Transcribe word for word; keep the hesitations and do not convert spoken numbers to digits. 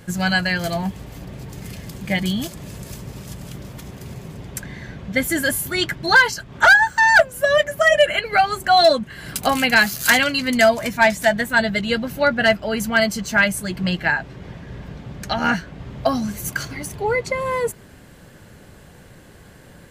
There's one other little goodie. This is a sleek blush. Ah, I'm so excited, in rose gold. Oh my gosh, I don't even know if I've said this on a video before, but I've always wanted to try sleek makeup. Ah, oh, this color is gorgeous.